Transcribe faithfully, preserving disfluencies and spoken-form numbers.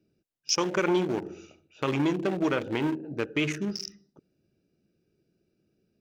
Són carnívors: s'alimenten voraçment de peixos.